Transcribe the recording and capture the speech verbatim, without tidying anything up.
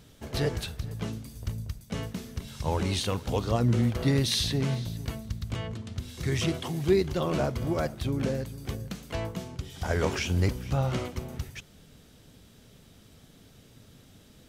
tête en lisant le programme U D C que j'ai trouvé dans la boîte aux lettres. Alors je n'ai pas